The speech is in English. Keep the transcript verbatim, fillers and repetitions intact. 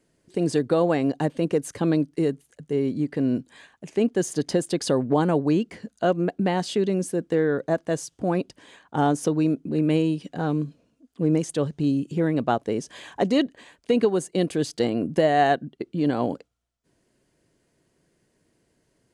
things are going. I think it's coming. It, the you can. I think the statistics are one a week of mass shootings that they're at this point. Uh, so we we may um, we may still be hearing about these. I did think it was interesting that you know.